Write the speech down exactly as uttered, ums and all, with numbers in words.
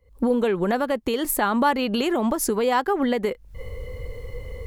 உங்கள் உணவகத்தில் சாம்பார் இட்லி ரொம்ப சுவையாக உள்ளது.